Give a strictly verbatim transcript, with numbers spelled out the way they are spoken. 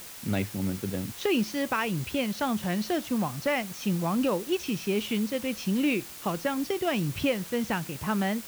nice moment for them。摄影师把影片上传社群网站，请网友一起协寻这对情侣，好将这段影片分享给他们。